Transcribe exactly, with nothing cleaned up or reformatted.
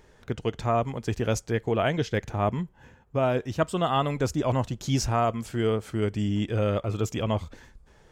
gedrückt haben und sich die Rest der Kohle eingesteckt haben. Weil ich habe so eine Ahnung, dass die auch noch die Keys haben für, für die, äh, also dass die auch noch